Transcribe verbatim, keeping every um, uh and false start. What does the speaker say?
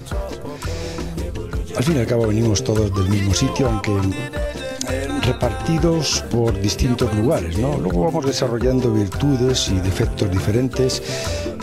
Al fin y al cabo venimos todos del mismo sitio, aunque eh, repartidos por distintos lugares, ¿no? Luego vamos desarrollando virtudes y defectos diferentes,